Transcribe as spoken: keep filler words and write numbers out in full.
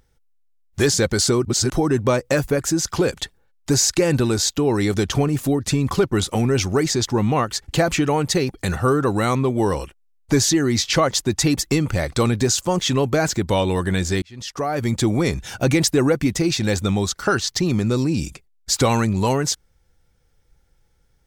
This episode was supported by F X's Clipped, the scandalous story of the twenty fourteen Clippers owner's racist remarks captured on tape and heard around the world. The series charts the tape's impact on a dysfunctional basketball organization striving to win against their reputation as the most cursed team in the league. Starring Lawrence